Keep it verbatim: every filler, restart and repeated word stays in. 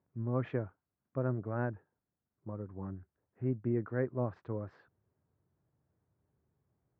Moshe, but I'm glad, muttered one. He'd be a great loss to us.